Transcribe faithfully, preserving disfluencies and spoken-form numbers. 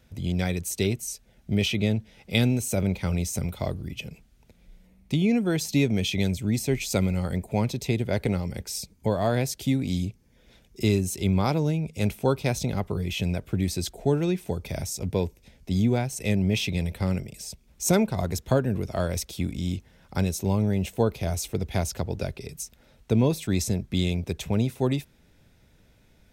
the United States, Michigan, and the seven-county SEMCOG region. The University of Michigan's Research Seminar in Quantitative Economics, or R S Q E, is a modeling and forecasting operation that produces quarterly forecasts of both the U S and Michigan economies. SEMCOG has partnered with R S Q E on its long-range forecasts for the past couple decades, the most recent being the twenty forty